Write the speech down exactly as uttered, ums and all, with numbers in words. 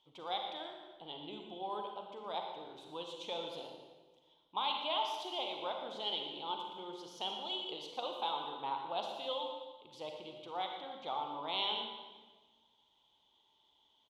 director and a new board of directors was chosen. My guest today representing the Entrepreneurs Assembly is co-founder Matt Westfield, executive director John Moran,